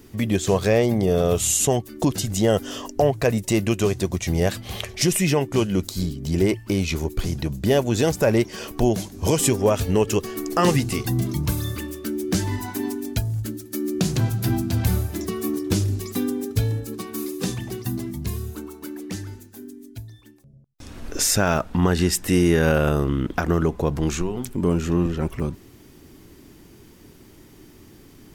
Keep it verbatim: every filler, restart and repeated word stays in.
de son règne, son quotidien en qualité d'autorité coutumière. Je suis Jean-Claude Loki-Dillet et je vous prie de bien vous installer pour recevoir notre invité. Sa Majesté euh, Arnaud Lokwa, bonjour. Bonjour Jean-Claude.